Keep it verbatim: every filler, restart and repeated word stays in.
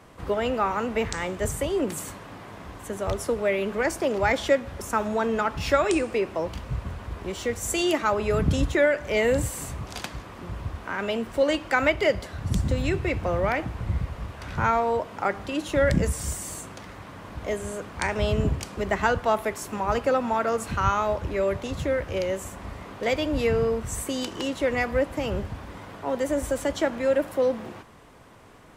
going on behind the scenes. This is also very interesting. Why should someone not show you, people? You should see how your teacher is, I mean, fully committed to you people, right? How our teacher is, is I mean, with the help of its molecular models, how your teacher is letting you see each and everything. Oh, this is a, such a beautiful